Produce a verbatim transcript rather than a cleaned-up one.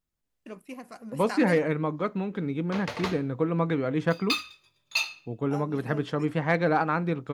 بشرب فيها بصي، هي فبستعملها. المجات ممكن نجيب منها كتير، لان كل مج بيبقى ليه شكله، وكل اه مج بتحبي بالظبط. تشربي فيه حاجه. لا انا عندي